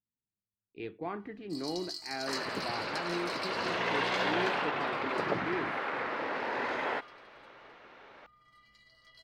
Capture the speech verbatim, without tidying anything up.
A quantity known as the Hamiltonian is used to calculate this.